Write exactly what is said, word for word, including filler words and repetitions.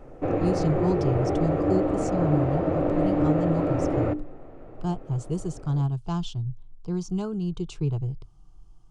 used in old days to include the ceremony of putting on the noble's cap. But as this has gone out of fashion, there is no need to treat of it.